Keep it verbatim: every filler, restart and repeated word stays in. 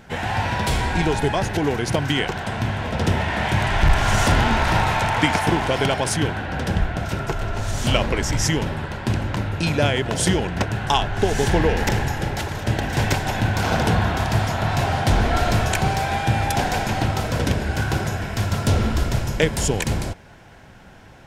Y los demás colores también. Disfruta de la pasión, la precisión y la emoción a todo color. Epson.